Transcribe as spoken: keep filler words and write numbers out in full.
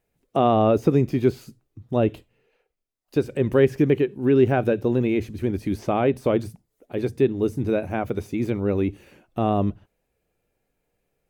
uh, something to just like just embrace, to make it really have that delineation between the two sides. So I just I just didn't listen to that half of the season really. Um,